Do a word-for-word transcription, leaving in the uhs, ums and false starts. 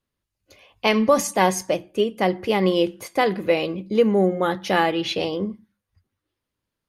Hemm bosta aspetti tal-pjanijiet tal-Gvern li mhuma ċari xejn.